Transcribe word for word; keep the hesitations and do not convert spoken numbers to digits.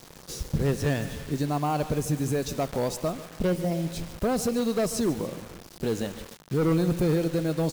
Presente. Edinamara Precidizete da Costa. Presente. Francinildo da Silva. Presente. Gerolino Ferreira de Mendonça